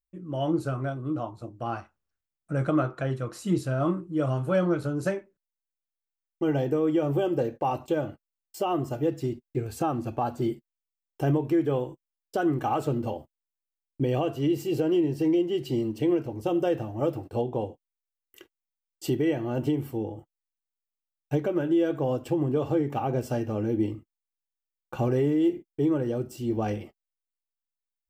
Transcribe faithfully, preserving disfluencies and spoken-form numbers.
網上嘅五堂崇拜，我哋今日繼續思想約翰福音嘅信息。我哋嚟到約翰福音第八章三十一節至到三十八節，題目叫做真假信徒。未開始思想呢段聖經之前，請我哋同心低頭，我哋同禱告。慈悲仁愛嘅天父，喺今日呢一個充滿咗虛假嘅世代裏邊，求你俾我哋有智慧，